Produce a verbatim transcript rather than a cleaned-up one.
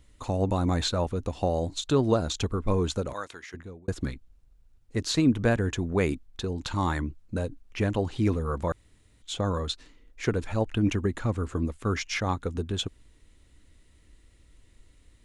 call by myself at the hall, still less to propose that Arthur should go with me. It seemed better to wait till time, that gentle healer of our sorrows, should have helped him to recover from the first shock of the disappointment.